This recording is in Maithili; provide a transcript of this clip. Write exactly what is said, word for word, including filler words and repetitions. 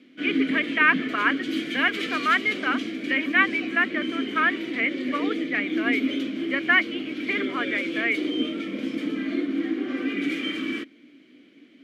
किछु घंटाक बाद दर्भ सामान्यतः दहिना निचला चतुर्थांश धरि पहुँच जाइत अछि, जतय ई स्थिर भऽ जाइत अछि।